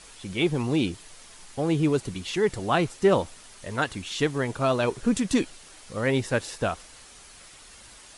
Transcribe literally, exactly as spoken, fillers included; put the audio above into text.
She gave him leave, only he was to be sure to lie still, and not to shiver and call out "hoot toot toot," or any such stuff.